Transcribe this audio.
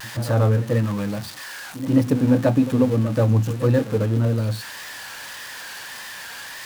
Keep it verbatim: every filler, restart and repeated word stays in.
empezar a ver telenovelas. En este primer capítulo, pues no te hago mucho spoiler, pero hay una de las